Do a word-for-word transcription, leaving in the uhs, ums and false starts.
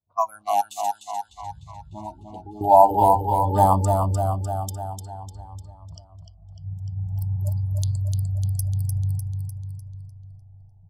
color match. Blue all the way around, round, round, round, round, round, round, round, round.